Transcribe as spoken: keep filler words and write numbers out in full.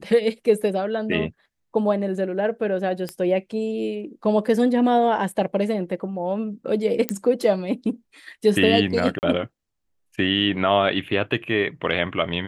que estés hablando Sí, como en el celular, pero o sea, yo estoy aquí, como que es un llamado a estar presente, como, oye, escúchame, yo estoy sí, no, aquí. claro. Sí, no, y fíjate que, por ejemplo, a mí